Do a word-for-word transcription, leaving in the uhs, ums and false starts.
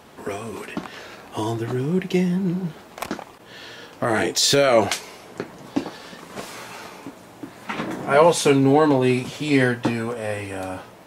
Road. On the road again. Alright, so I also normally here do a uh,